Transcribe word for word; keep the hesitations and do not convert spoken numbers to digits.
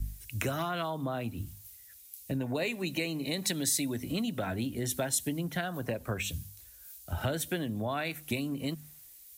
God Almighty. And the way we gain intimacy with anybody is by spending time with that person. A husband and wife gain intimacy